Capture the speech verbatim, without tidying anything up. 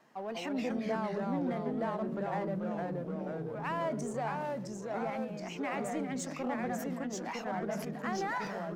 والحمد لله والمنة لله رب العالمين. وعاجزة يعني احنا عاجزين عن شكر ربنا في كل الأحوال، لكن أنا